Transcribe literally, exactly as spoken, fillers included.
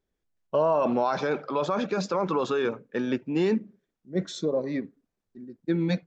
اه، ما هو عشان الوصية، عشان كده استمعت الوصية الاتنين ميكس رهيب. الاتنين